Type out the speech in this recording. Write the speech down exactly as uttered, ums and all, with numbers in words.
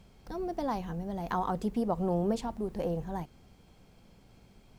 ก็ไม่เป็นไรค่ะไม่เป็นไรเอาเอาที่พี่บอกหนูไม่ชอบดูตัวเองเท่าไหร่